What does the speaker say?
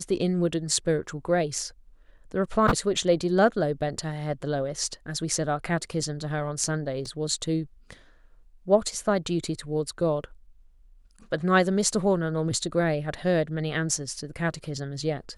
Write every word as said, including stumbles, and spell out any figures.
the inward and spiritual grace. The reply to which Lady Ludlow bent her head the lowest, as we said our catechism to her on Sundays, was to, "What is thy duty towards God?" But neither Mister Horner nor Mister Grey had heard many answers to the catechism as yet.